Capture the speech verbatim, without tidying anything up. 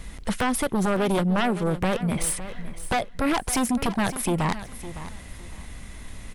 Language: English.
The faucet was already a marvel of brightness, but perhaps Susan could not see that.